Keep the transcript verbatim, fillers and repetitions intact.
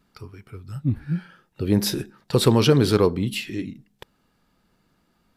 prawda? Mhm. No więc to, co możemy zrobić,